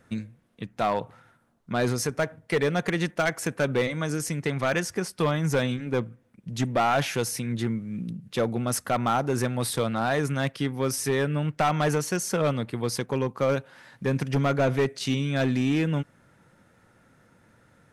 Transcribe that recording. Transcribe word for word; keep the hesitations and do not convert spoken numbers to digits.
e tal. Mas você tá querendo acreditar que você tá bem, mas assim, tem várias questões ainda de baixo, assim, de, de algumas camadas emocionais, né, que você não tá mais acessando, que você colocou dentro de uma gavetinha ali, não